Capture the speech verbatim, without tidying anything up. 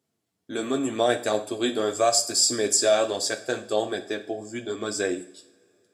Le monument était entouré d'un vaste cimetière dont certaines tombes étaient pourvues de mosaïques.